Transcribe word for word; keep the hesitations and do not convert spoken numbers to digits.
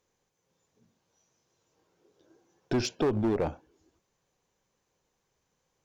ты что дура